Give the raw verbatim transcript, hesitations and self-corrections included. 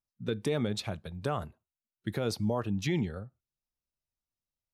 the damage had been done, because Martin Junior